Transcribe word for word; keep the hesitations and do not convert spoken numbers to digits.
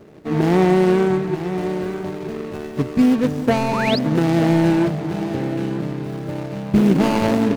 man would be the sad man behind the